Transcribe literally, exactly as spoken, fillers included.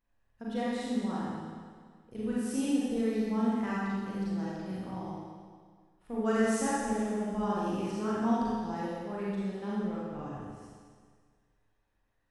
Objection one. It would seem that there is one active intellect in all. For what is separate from the body is not multiplied according to the number of bodies.